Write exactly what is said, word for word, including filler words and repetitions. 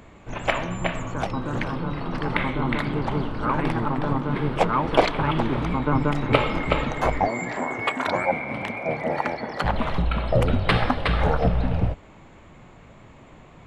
เอา